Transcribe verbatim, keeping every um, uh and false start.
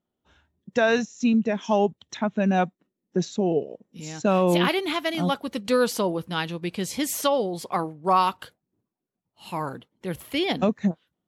does seem to help toughen up the sole. Yeah. So See, I didn't have any uh, luck with the Durasole with Nigel because his soles are rock hard. They're thin. Okay.